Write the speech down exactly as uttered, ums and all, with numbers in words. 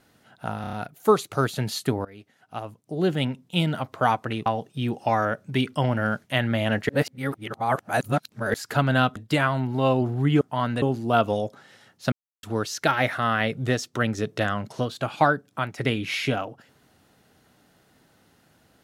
uh, first-person story of living in a property while you are the owner and manager. This year, it's coming up down low, real on the level. Some were sky high. This brings it down close to heart on today's show.